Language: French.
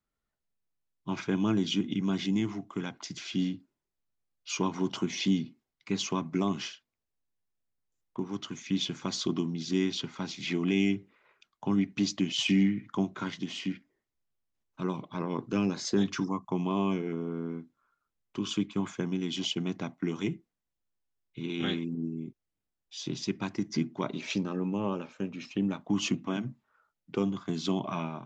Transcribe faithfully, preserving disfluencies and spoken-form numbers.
En fermant les yeux, imaginez-vous que la petite fille soit votre fille, qu'elle soit blanche, que votre fille se fasse sodomiser, se fasse violer, qu'on lui pisse dessus, qu'on crache dessus. Alors, alors, dans la scène, tu vois comment euh, tous ceux qui ont fermé les yeux se mettent à pleurer. Ouais. Et c'est c'est pathétique, quoi. Et finalement, à la fin du film, la Cour suprême donne raison à,